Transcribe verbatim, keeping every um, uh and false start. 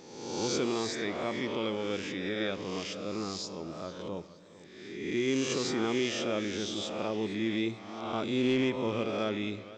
osemnástej kapitole vo verši deviatom a štrnástom takto. Tým, čo si namýšľali, že sú spravodliví a inými pohrdali,